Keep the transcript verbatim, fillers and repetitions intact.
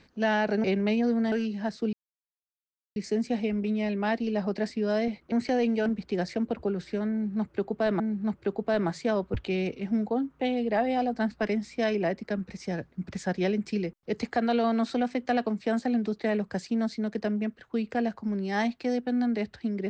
La, en medio de una a sus licencias en Viña del Mar y las otras ciudades, la denuncia de investigación por colusión nos preocupa, nos preocupa demasiado porque es un golpe grave a la transparencia y la ética empresarial en Chile. Este escándalo no solo afecta a la confianza en la industria de los casinos, sino que también perjudica a las comunidades que dependen de estos ingresos.